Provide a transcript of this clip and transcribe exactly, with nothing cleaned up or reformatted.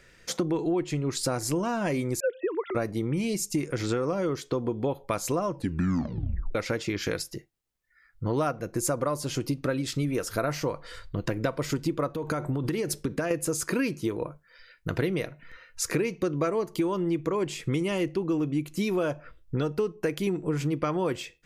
Чтобы очень уж со зла и не ради мести, желаю, чтобы Бог послал тебе кошачьей шерсти. Ну ладно, ты собрался шутить про лишний вес, хорошо, но тогда пошути про то, как мудрец пытается скрыть его. Например, скрыть подбородки он не прочь, меняет угол объектива, но тут таким уж не помочь.